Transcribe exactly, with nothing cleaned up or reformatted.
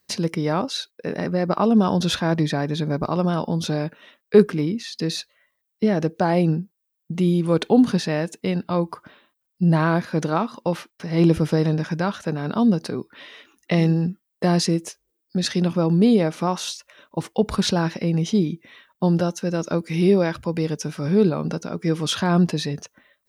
menselijke jas. We hebben allemaal onze schaduwzijdes en we hebben allemaal onze uglies. Dus ja, de pijn die wordt omgezet in ook naar gedrag of hele vervelende gedachten naar een ander toe. En daar zit misschien nog wel meer vast of opgeslagen energie. Omdat we dat ook heel erg proberen te verhullen. Omdat er ook heel veel schaamte zit